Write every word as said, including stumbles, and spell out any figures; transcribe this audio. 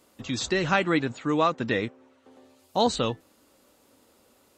to stay hydrated throughout the day. Also,